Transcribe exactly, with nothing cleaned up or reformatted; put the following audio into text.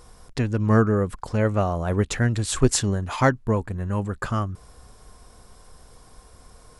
After the murder of Clerval, I returned to Switzerland, heartbroken and overcome.